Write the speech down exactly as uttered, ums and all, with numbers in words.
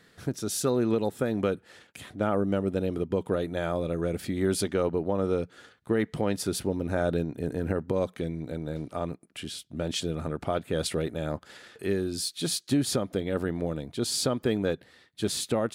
It's a silly little thing, but I cannot remember the name of the book right now that I read a few years ago. But one of the great points this woman had in, in, in her book, and, and, and on, she's mentioned it on her podcast right now, is just do something every morning. Just something that just starts